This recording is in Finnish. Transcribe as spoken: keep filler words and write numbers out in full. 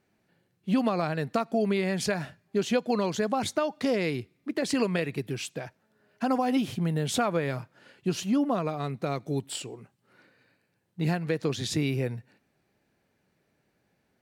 Jumala hänen takuumiehensä. Jos joku nousee vasta, okei. Mitä sillä on merkitystä? Hän on vain ihminen, savea. Jos Jumala antaa kutsun, niin hän vetosi siihen,